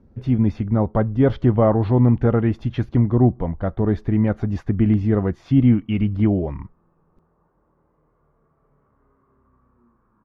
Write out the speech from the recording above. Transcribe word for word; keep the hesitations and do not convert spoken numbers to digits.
Активный сигнал поддержки вооруженным террористическим группам, которые стремятся дестабилизировать Сирию и регион.